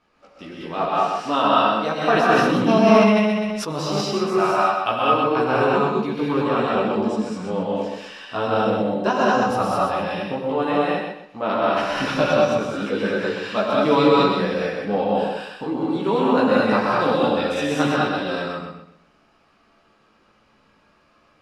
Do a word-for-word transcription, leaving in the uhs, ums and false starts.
っていうのは、まあ、やっぱりそうですね、そのシンプルさ、アナログ、アナログっていうところにあると思うんですけども、あのだからこそね、本当はね、まあ、まあ、企業用でもう、いろんなね、高いもので炊飯器みたいな